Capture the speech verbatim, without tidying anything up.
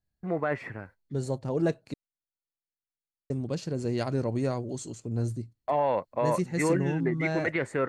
مباشرة. بالظبط، هقول لك المباشره زي علي ربيع وأس والناس دي. اه الناس اه، دي تحس ان دول هم دي كوميديا